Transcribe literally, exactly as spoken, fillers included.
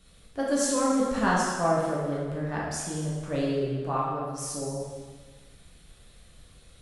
That the storm would pass far from him, perhaps he had prayed in the bottom of his soul.